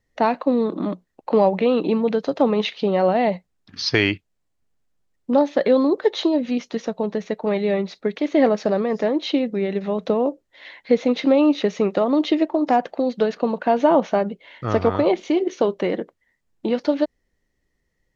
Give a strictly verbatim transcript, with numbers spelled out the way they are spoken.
tá com, com alguém e muda totalmente quem ela é. Sei. Nossa, eu nunca tinha visto isso acontecer com ele antes, porque esse relacionamento é antigo e ele voltou recentemente, assim, então eu não tive contato com os dois como casal, sabe? Só que eu Aham. conheci ele solteiro. E eu tô vendo.